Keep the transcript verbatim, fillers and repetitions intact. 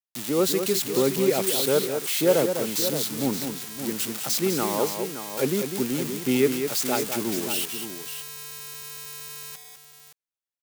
यह अकिस बागी अफसर शेर अकबर सज मुन यम सुन असली नाव अली कुली बेग अस्ताद जुलूस।